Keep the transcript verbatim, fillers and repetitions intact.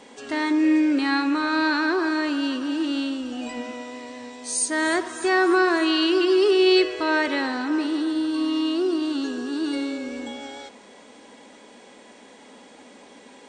ധന്യമായി സത്യമായി പരമേ